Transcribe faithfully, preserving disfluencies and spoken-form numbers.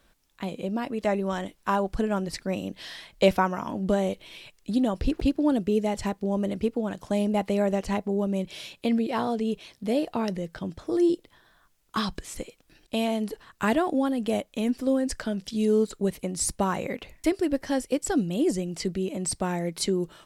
I, it might be thirty-one. I will put it on the screen if I'm wrong. But, you know, pe- people want to be that type of woman, and people want to claim that they are that type of woman. In reality, they are the complete opposite. And I don't want to get influence confused with inspired, simply because it's amazing to be inspired to